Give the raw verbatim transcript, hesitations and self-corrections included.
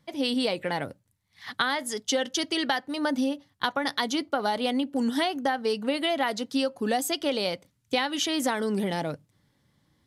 हेही ऐकणार आहोत. आज चर्चेतील बातमीमध्ये आपण अजित पवार यांनी पुन्हा एकदा वेगवेगळे राजकीय खुलासे केले आहेत त्याविषयी जाणून घेणार आहोत.